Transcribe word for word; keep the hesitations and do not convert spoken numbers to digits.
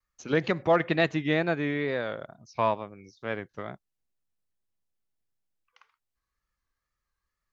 بس لينكن بارك انها تيجي هنا دي صعبة بالنسبة لي. تمام.